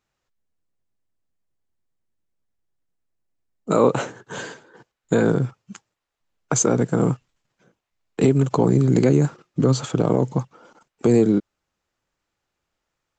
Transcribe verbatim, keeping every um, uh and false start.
أو آه، أسألك أنا بقى. إيه من القوانين اللي جاية بيوصف العلاقة بين